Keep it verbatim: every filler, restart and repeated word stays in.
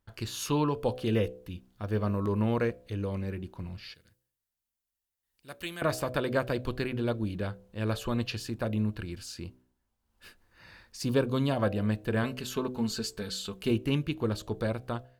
che solo pochi eletti avevano l'onore e l'onere di conoscere. La prima era stata legata ai poteri della guida e alla sua necessità di nutrirsi. Si vergognava di ammettere anche solo con se stesso che ai tempi quella scoperta